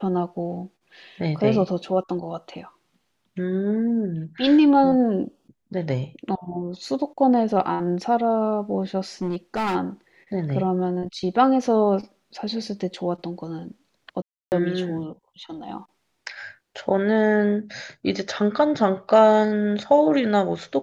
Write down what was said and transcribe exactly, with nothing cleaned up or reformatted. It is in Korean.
편하고 그래서 네네. 더 좋았던 것 같아요. 음. 어 B님은 네네. 어 수도권에서 안 살아보셨으니까 네네. 그러면은 지방에서 사셨을 때 좋았던 거는 어떤 점이 음. 좋으셨나요? 저는 이제 잠깐 잠깐 서울이나 뭐 수도